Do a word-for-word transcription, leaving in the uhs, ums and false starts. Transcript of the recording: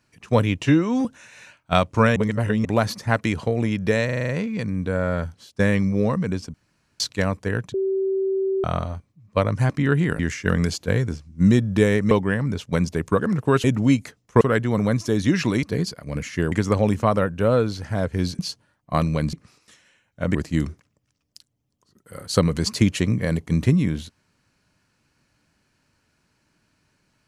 twenty-two. Uh, praying and having a blessed, happy, holy day and uh, staying warm. It is a scout there. To, uh, but I'm happy you're here. You're sharing this day, this midday program, this Wednesday program. And, of course, midweek program. What I do on Wednesdays usually. Days I want to share because the Holy Father does have his on Wednesday. I'll be with you uh, some of his teaching, and it continues.